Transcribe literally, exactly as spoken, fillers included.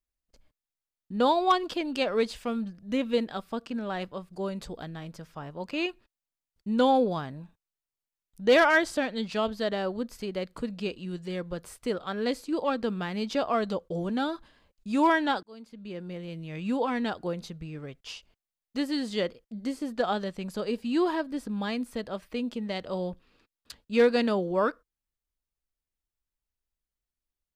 No one can get rich from living a fucking life of going to a nine to five, okay? No one. There are certain jobs that I would say that could get you there, but still, unless you are the manager or the owner, you are not going to be a millionaire. You are not going to be rich. This is just, this is the other thing. So if you have this mindset of thinking that, oh, you're gonna work